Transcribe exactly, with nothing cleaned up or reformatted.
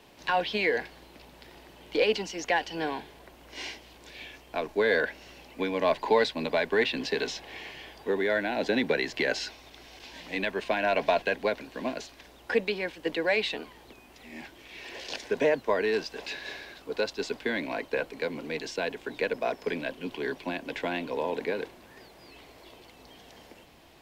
Out here. The agency's got to know. Out where? We went off course when the vibrations hit us. Where we are now is anybody's guess. They never find out about that weapon from us. Could be here for the duration. Yeah. The bad part is that with us disappearing like that, the government may decide to forget about putting that nuclear plant in the triangle altogether.